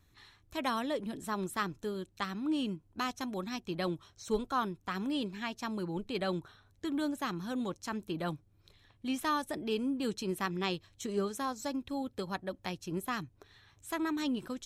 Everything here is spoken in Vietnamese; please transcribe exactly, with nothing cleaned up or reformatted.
Theo đó, lợi nhuận ròng giảm từ tám nghìn ba trăm bốn mươi hai tỷ đồng xuống còn tám nghìn hai trăm mười bốn tỷ đồng, tương đương giảm hơn một trăm tỷ đồng. Lý do dẫn đến điều chỉnh giảm này chủ yếu do doanh thu từ hoạt động tài chính giảm. Sang năm hai nghìn không